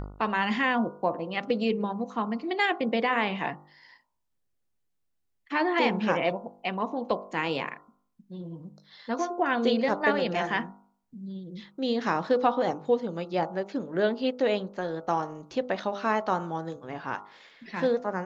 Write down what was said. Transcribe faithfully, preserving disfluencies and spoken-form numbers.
ประมาณห้าหกขวบอะไรเงี้ยไปยืนมองพวกเขามันก็ไม่น่าเป็นไปได้ค่ะถ้าถ้าแอจริงค่ะมเห็นแอมแอมก็คงตกใจอ่ะอืมแล้วคุณกวางจริงค่ะมีเรื่องเล่าเป็นเหมือนกัน อีกไหมคะอืมมีค่ะคือพอคุณแอมพูดถึงเมื่อกี้นึกถึงเรื่องที่ตัวเองเจอตอนที่ไปเข้าค่ายตอนมหนึ่งเลยค่ะคือตอค่ะนนั้น